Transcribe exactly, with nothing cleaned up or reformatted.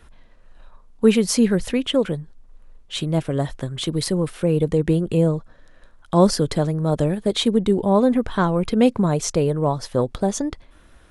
We should see her three children. She never left them, she was so afraid of their being ill, also telling Mother that she would do all in her power to make my stay in Rossville pleasant,